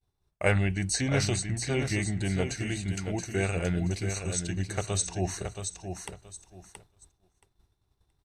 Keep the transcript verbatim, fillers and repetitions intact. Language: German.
Ein medizinisches Mittel gegen den natürlichen Tod wäre eine mittelfristige Katastrophe.